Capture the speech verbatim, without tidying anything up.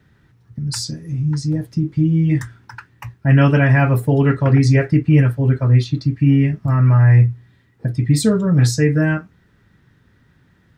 I'm going to say easy F T P. I know that I have a folder called easy F T P and a folder called H T T P on my F T P server. I'm going to save that.